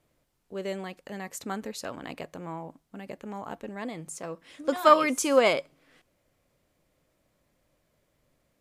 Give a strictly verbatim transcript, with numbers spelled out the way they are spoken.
within like the next month or so when I get them all when I get them all up and running. So look nice. forward to it.